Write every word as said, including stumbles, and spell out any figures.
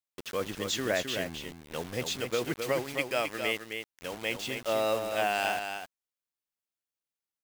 charge of insurrection, no mention of overthrowing the government, no mention of uh,